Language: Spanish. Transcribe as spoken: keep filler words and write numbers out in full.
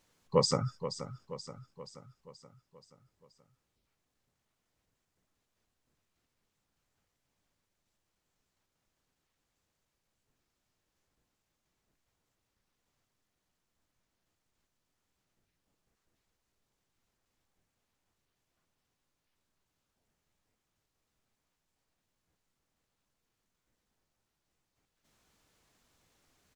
cosas, cosas, cosas, cosas, cosas, cosas, cosas.